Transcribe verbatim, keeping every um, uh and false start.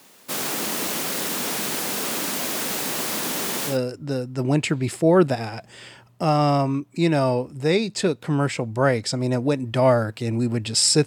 The, the, the winter before that, um, you know, they took commercial breaks. I mean, it went dark and we would just sit